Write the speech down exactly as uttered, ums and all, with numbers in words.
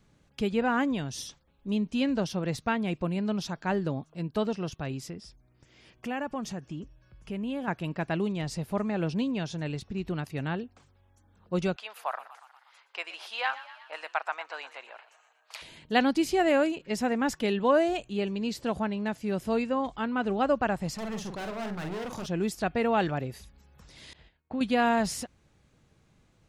que lleva años mintiendo sobre España y poniéndonos a caldo en todos los países. Clara Ponsatí, que niega que en Cataluña se forme a los niños en el espíritu nacional. O Joaquim Forn, que dirigía el Departamento de Interior. La noticia de hoy es además que el B O E y el ministro Juan Ignacio Zoido han madrugado para cesar de su cargo al mayor José Luis Trapero Álvarez, cuyas